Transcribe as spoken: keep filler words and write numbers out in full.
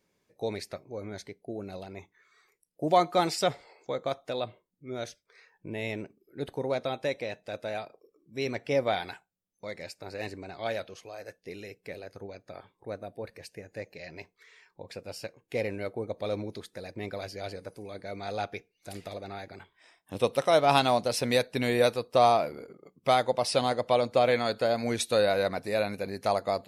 Komista voi myöskin kuunnella, niin kuvan kanssa voi katsella myös, niin nyt kun ruvetaan tekemään tätä ja viime keväänä oikeastaan se ensimmäinen ajatus laitettiin liikkeelle, että ruvetaan, ruvetaan podcastia tekemään, niin onko sä tässä kerinnyt jo kuinka paljon mutustelee, että minkälaisia asioita tullaan käymään läpi tämän talven aikana? No totta kai vähän olen tässä miettinyt ja tota, Pääkopassa on aika paljon tarinoita ja muistoja ja mä tiedän, että niitä alkaa